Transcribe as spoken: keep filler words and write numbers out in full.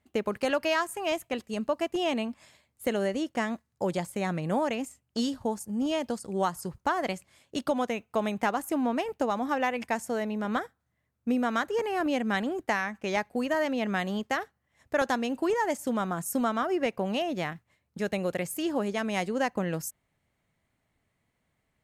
porque lo que hacen es que el tiempo que tienen se lo dedican o ya sea a menores, hijos, nietos o a sus padres. Y como te comentaba hace un momento, vamos a hablar el caso de mi mamá. Mi mamá tiene a mi hermanita, que ella cuida de mi hermanita, pero también cuida de su mamá. Su mamá vive con ella. Yo tengo tres hijos, ella me ayuda con los